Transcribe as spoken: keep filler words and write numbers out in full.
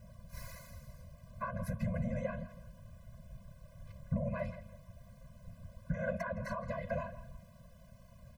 อ่านหนังสือพิมพ์วันนี้หรือยังรู้ไหมเรื่องการเป็นข่าวใหญ่ไปแล้ว